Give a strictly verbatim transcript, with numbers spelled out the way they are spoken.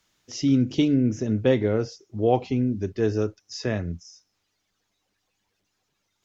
Seen kings and beggars walking the desert sands.